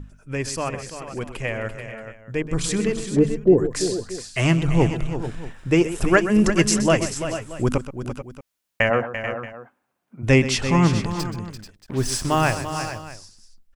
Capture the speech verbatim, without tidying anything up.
They sought it with care. They pursued it with forks and hope. They threatened its life with a air. They charmed it with smiles.